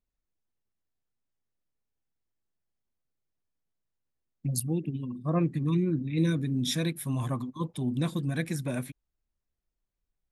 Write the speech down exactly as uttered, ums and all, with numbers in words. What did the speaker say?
مظبوط. ومؤخرا كمان بقينا بنشارك في مهرجانات وبناخد مراكز بقى في